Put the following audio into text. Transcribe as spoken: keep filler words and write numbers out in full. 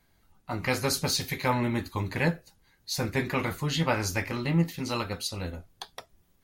En cas d'especificar un límit concret, s'entén que el refugi va des d'aquest límit fins a la capçalera.